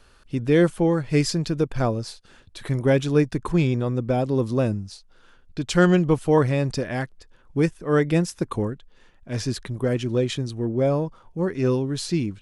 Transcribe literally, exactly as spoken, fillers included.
He therefore hastened to the palace to congratulate the queen on the battle of Lens, determined beforehand to act with or against the court, as his congratulations were well or ill received.